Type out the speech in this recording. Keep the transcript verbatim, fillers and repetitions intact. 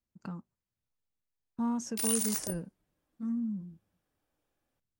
なんか、ああ、すごいです。うん。